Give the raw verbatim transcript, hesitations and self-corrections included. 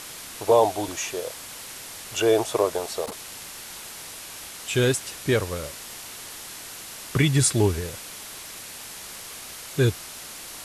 Вам будущее. Джеймс Робинсон. Часть первая. Предисловие. Это